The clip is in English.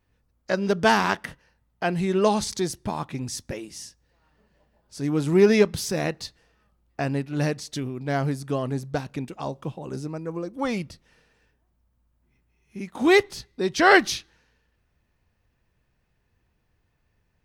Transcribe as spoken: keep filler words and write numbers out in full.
in the back, and he lost his parking space. So he was really upset, and it led to, now he's gone, he's back into alcoholism. And they were like, wait, he quit the church.